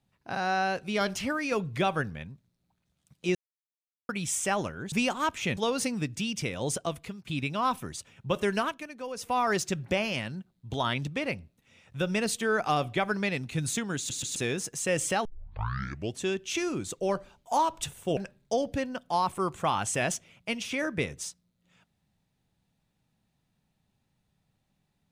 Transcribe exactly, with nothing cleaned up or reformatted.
Uh, the Ontario government is property sellers the option disclosing the details of competing offers, but they're not going to go as far as to ban blind bidding. The Minister of Government and Consumer Services says sellers are able to choose or opt for an open offer process and share bids.